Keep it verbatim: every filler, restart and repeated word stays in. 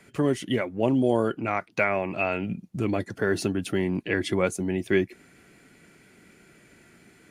pretty much, yeah, one more knockdown on the my comparison between Air two S and Mini three.